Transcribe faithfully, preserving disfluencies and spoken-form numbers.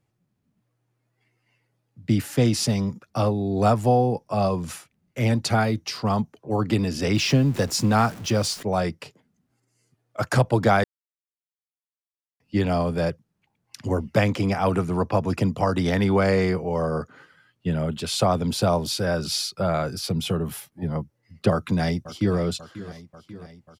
be facing a level of anti-Trump organization that's not just like a couple guys, you know, that were banking out of the Republican Party anyway, or, you know, just saw themselves as uh, some sort of, you know, Dark Knight heroes.